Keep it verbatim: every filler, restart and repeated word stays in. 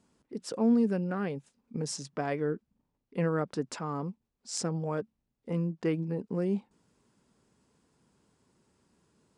"It's only the ninth, Missus Baggert," interrupted Tom, somewhat indignantly.